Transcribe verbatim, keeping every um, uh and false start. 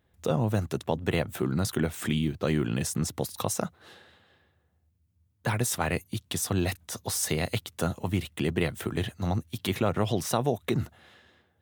og ventet på at brevfuglene skulle fly ut av julenissens postkasse. Det er dessverre ikke så lett å se ekte og virkelige brevfugler når man ikke klarer å holde seg våken.